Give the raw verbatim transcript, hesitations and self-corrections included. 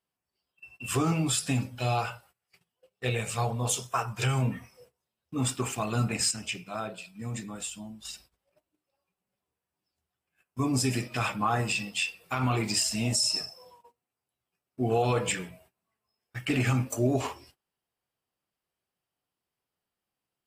Vamos tentar elevar o nosso padrão. Não estou falando em santidade, nem onde nós somos. Vamos evitar mais, gente, a maledicência, o ódio, aquele rancor.